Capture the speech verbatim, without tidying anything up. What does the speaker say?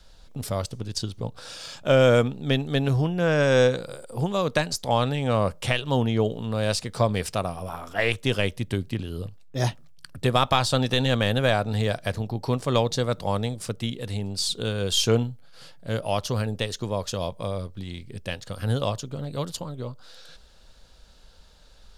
den første på det tidspunkt. Øh, men men hun, øh, hun var jo dansk dronning og Kalmarunionen, og jeg skal komme efter dig, og var rigtig, rigtig dygtig leder. Ja. Det var bare sådan i den her mandeverden her, at hun kunne kun få lov til at være dronning, fordi at hendes øh, søn, øh, Otto, han en dag skulle vokse op og blive dansk. Han hed Otto, gjorde han ikke? Jo, det tror jeg, han gjorde.